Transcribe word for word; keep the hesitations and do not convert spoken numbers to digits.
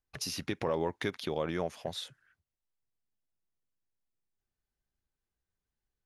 participer pour la World Cup qui aura lieu en France.